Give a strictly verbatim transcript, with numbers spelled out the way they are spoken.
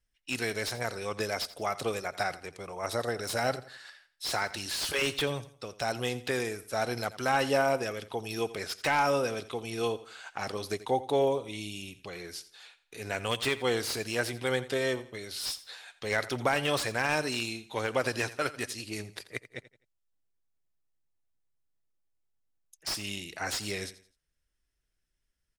y regresan alrededor de las cuatro de la tarde, pero vas a regresar satisfecho totalmente de estar en la playa, de haber comido pescado, de haber comido arroz de coco y pues en la noche pues sería simplemente pues pegarte un baño, cenar y coger baterías para el día siguiente. Sí, así es.